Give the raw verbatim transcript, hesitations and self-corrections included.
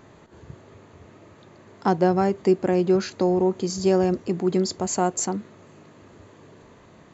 а давай ты пройдешь что уроки сделаем и будем спасаться